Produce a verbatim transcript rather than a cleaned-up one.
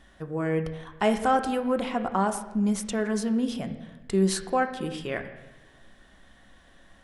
A word. I thought you would have asked Mister Razumihin to escort you here.